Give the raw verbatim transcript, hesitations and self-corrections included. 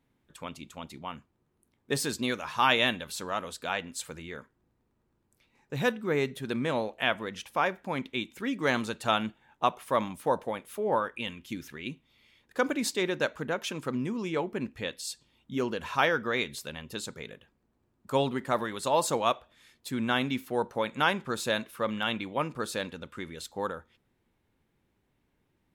for twenty twenty-one. This is near the high end of Cerrado's guidance for the year. The head grade to the mill averaged five point eight three grams a ton, up from four point four in Q three. The company stated that production from newly opened pits yielded higher grades than anticipated. Gold recovery was also up to ninety-four point nine percent from ninety-one percent in the previous quarter.